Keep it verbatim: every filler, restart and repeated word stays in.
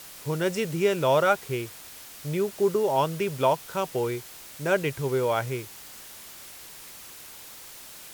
हुन जी धीअ लौरा खे न्यू कुडु ऑन दी ब्लाक खां पोइ न ॾिठो वियो आहे।